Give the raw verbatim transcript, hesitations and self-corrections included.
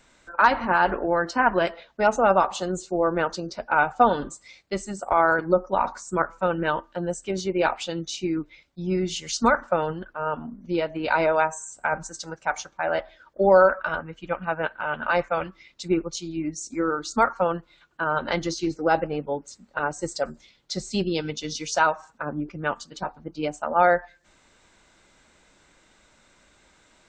iPad or tablet, we also have options for mounting to, uh, phones. This is our Look Lock smartphone mount, and this gives you the option to use your smartphone um, via the iOS um, system with Capture Pilot, or um, if you don't have an, an iPhone, to be able to use your smartphone um, and just use the web-enabled uh, system to see the images yourself. Um, you can mount to the top of a D S L R.